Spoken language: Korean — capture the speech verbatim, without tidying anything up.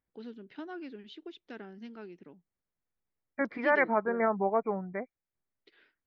그래서 좀 편하게 좀 쉬고 싶다라는 생각이 들어. 그 그게 비자를 너무, 받으면 뭐가 좋은데?